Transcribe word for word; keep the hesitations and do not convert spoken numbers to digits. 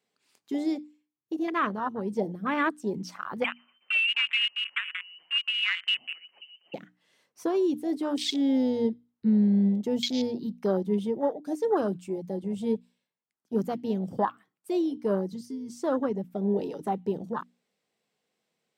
就是一天到晚都要回诊，然后要检查这样。所以这就是嗯，就是一个就是我，可是我有觉得就是有在变化，这一个就是社会的氛围有在变化。